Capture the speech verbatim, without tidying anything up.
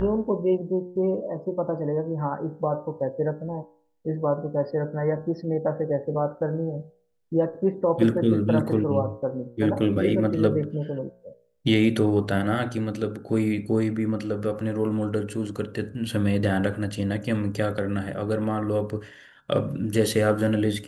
Video को देख देख के ऐसे पता चलेगा कि हाँ इस बात को कैसे रखना है, इस बात को कैसे रखना है, या किस नेता से कैसे बात करनी है, या किस टॉपिक पे बिल्कुल किस तरह से बिल्कुल शुरुआत करनी है ना। बिल्कुल ये भाई, सब चीजें मतलब देखने को मिलती है। यही तो होता है ना कि मतलब कोई कोई भी मतलब अपने रोल मॉडल चूज करते समय ध्यान रखना चाहिए ना कि हमें क्या करना है। अगर मान लो अब अब जैसे आप जर्नलिस्ट